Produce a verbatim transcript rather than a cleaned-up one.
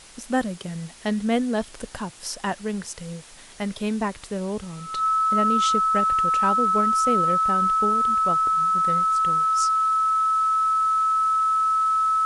was that again, and men left the cuffs at Ringstave, and came back to their old haunt, and any shipwrecked or travel-worn sailor found board and welcome within its doors.